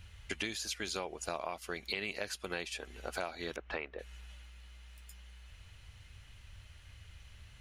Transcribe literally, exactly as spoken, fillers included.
introduced this result without offering any explanation of how he had obtained it.